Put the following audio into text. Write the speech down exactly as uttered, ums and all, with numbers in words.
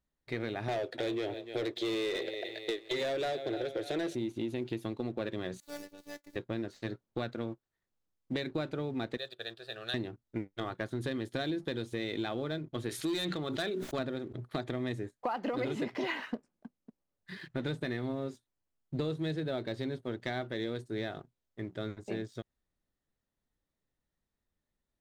Qué relajado, creo yo, porque he hablado con otras personas y sí dicen que son como cuatrimestres, o sea, que se pueden hacer cuatro, ver cuatro materias diferentes en un año. No, acá son semestrales, pero se elaboran o se estudian como tal cuatro, cuatro meses. Cuatro nosotros meses, te- claro. Nosotros tenemos dos meses de vacaciones por cada periodo estudiado, Sí. entonces son